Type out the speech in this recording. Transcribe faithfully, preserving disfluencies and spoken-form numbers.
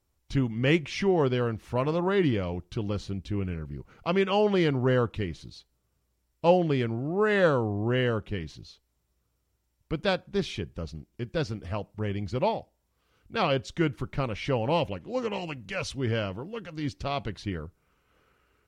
to make sure they're in front of the radio to listen to an interview. I mean, only in rare cases. Only in rare, rare cases. But that this shit doesn't, it doesn't help ratings at all. Now, it's good for kind of showing off, like, look at all the guests we have, or look at these topics here.